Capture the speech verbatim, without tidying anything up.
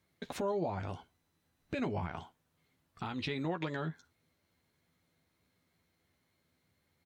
For a while. Been a while. I'm Jay Nordlinger.